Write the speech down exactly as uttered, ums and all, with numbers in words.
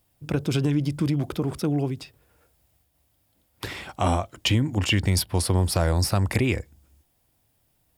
pretože nevidí tú rybu, ktorú chce uloviť. A čím určitým spôsobom sa aj on sám kryje?